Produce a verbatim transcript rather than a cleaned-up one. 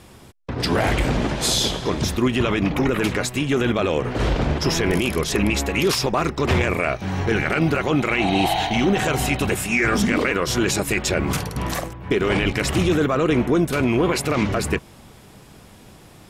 Dragons. Construye la aventura del Castillo del Valor. Sus enemigos, el misterioso barco de guerra, el gran dragón Rhaenys y un ejército de fieros guerreros les acechan. Pero en el Castillo del Valor encuentran nuevas trampas de